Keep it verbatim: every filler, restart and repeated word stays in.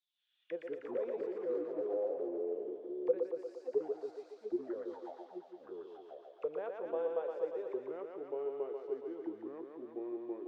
It's the greatest good of all, but it's the simplest. The natural mind might say this. The natural mind might say this. The natural mind might